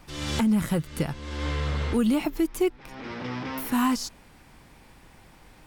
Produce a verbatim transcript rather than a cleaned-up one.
أنا أخذته ولعبتك فاش.